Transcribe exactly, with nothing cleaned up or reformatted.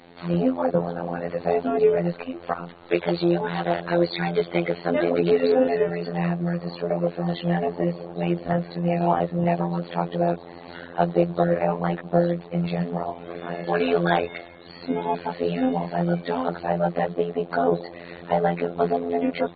You were the one I wanted to say I thought where this came from. Because you have it. I was trying to think of something to give you a better reason to have Mirtha struggle to finish none of this made sense to me at all. I've never once talked about a big bird. I don't like birds in general. What do you like? Small, fluffy animals. I love dogs. I love that baby goat. I like it was a miniature